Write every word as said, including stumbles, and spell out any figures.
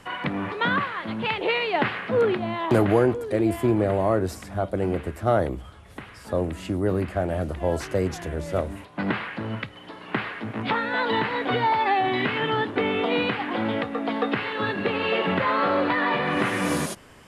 Come on, I can't hear you. Ooh, yeah. There weren't any female artists happening at the time, so she really kind of had the whole stage to herself.